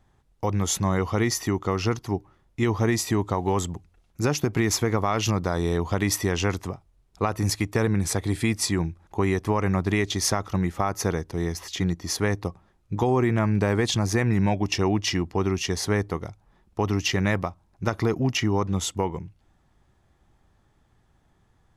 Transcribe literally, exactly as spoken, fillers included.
odnosno Euharistiju kao žrtvu i Euharistiju kao gozbu. Zašto je prije svega važno da je Euharistija žrtva? Latinski termin sacrificium, koji je tvoren od riječi sacrum i facere, to jest činiti sveto, govori nam da je već na zemlji moguće ući u područje svetoga, područje neba, dakle ući u odnos s Bogom.